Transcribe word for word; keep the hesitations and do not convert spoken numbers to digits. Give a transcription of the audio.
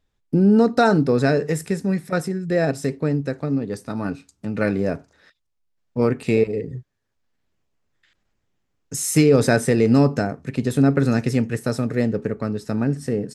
No tanto, o sea, es que es muy fácil de darse cuenta cuando ya está mal, en realidad, porque sí, o sea, se le nota, porque ella es una persona que siempre está sonriendo, pero cuando está mal se,